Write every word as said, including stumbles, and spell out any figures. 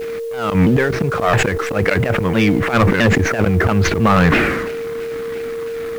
Um, there are some classics, like uh, definitely Final Fantasy seven comes to mind.